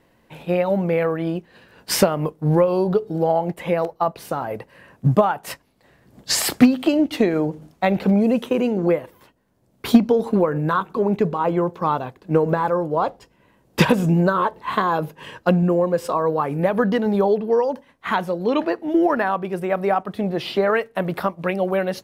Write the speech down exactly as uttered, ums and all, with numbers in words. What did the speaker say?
Hail Mary, some rogue long tail upside. But speaking to and communicating with people who are not going to buy your product no matter what does not have enormous R O I. Never did in the old world, has a little bit more now because they have the opportunity to share it and become bring awareness